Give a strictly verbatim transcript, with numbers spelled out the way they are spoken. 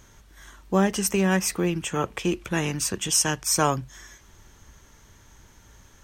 Why does the ice cream truck keep playing such a sad song?